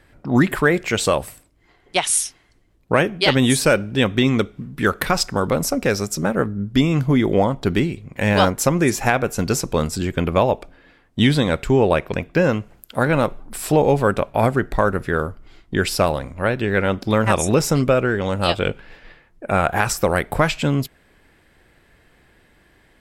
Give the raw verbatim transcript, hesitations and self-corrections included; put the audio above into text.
recreate yourself. Yes. Right? Yes. I mean, you said, you know, being the your customer, but in some cases, it's a matter of being who you want to be. And well, some of these habits and disciplines that you can develop using a tool like LinkedIn are going to flow over to every part of your your selling, right? You're going to learn Absolutely. how to listen better. You're going to learn how yep. to uh, ask the right questions.